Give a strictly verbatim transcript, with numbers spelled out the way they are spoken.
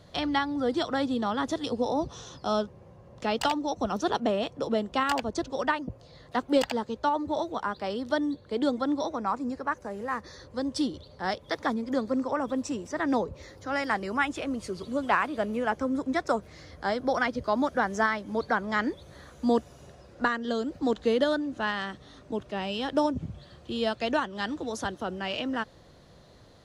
em đang giới thiệu đây thì nó là chất liệu gỗ uh, cái tom gỗ của nó rất là bé, độ bền cao và chất gỗ đanh. Đặc biệt là cái tom gỗ của à, cái vân cái đường vân gỗ của nó thì như các bác thấy là vân chỉ. Đấy, tất cả những cái đường vân gỗ là vân chỉ rất là nổi. Cho nên là nếu mà anh chị em mình sử dụng hương đá thì gần như là thông dụng nhất rồi. Đấy, bộ này thì có một đoạn dài, một đoạn ngắn, một bàn lớn, một ghế đơn và một cái đôn. Thì cái đoạn ngắn của bộ sản phẩm này em là